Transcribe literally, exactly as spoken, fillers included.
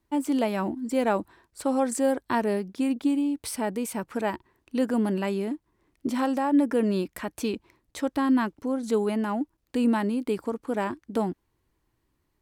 जिल्लायाव, जेराव सहरजोर आरो गिरगिरी फिसा दैसाफोरा लोगो मोनलायो, झालदा नोगोरनि खाथि छोटा नागपुर जौयेनाव दैमानि दैखरफोरा दं।